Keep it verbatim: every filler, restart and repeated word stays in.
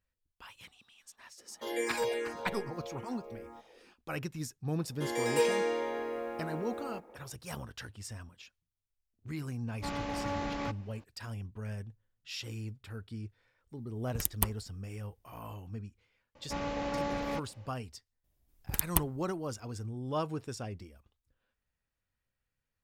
by any means necessary. I don't know what's wrong with me, but I get these moments of inspiration. And I woke up and I was like, yeah, I want a turkey sandwich. Really nice turkey sandwich on white Italian bread, shaved turkey, a little bit of lettuce, tomato, some mayo. Oh, maybe just take that first bite. I don't know what it was. I was in love with this idea.